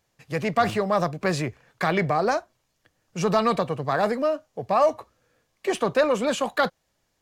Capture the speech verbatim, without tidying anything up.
Γιατί υπάρχει ομάδα που παίζει καλή μπάλα, ζωντανότατο το παράδειγμα, ο ΠΑΟΚ, και στο τέλος λες όχι κάτι.